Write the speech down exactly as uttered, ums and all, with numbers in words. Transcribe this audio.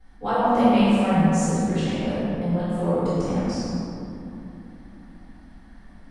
Why won't they make friends? Said Krishnamurti, and went forward to dance.